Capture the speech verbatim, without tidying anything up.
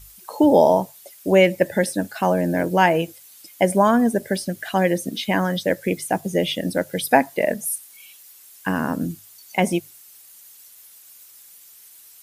cool with the person of color in their life, as long as the person of color doesn't challenge their presuppositions or perspectives. Um, as you